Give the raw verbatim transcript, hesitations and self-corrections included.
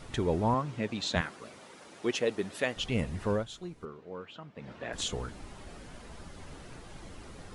to a long, heavy sapling, which had been fetched in for a sleeper or something of that sort.